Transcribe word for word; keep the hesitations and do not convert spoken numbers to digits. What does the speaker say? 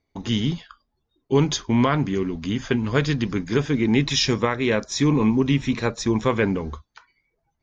Biologie und Humanbiologie finden heute die Begriffe genetische Variation und Modifikation Verwendung.